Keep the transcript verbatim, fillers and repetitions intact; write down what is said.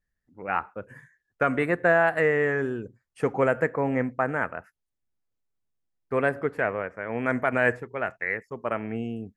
Guau. También está el chocolate con empanadas. ¿Tú lo has escuchado esa? Una empanada de chocolate. Eso para mí.